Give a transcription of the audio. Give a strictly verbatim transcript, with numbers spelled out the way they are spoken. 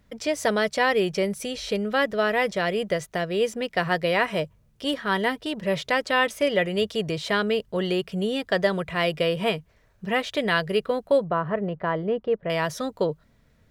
राज्य समाचार agency Xinhua द्वारा जारी दस्तावेज़ में कहा गया है कि हालांकि भ्रष्टाचार से लड़ने की दिशा में उल्लेखनीय कदम उठाए गए हैं, भ्रष्ट नागरिकों को बाहर निकालने के प्रयासों को